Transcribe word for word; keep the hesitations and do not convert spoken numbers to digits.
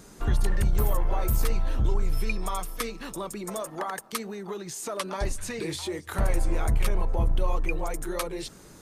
Christian Dior, white tee, Louis V, my feet, lumpy muck, Rocky, we really sellin' iced tea. This shit crazy, I came up off dog and white girl, this